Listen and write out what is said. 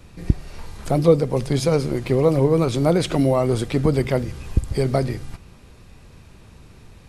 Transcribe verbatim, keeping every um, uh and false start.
tanto a los deportistas que van a los Juegos Nacionales como a los equipos de Cali y el Valle.